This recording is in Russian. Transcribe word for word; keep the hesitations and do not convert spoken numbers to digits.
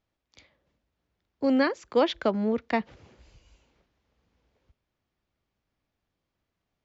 у нас кошка мурка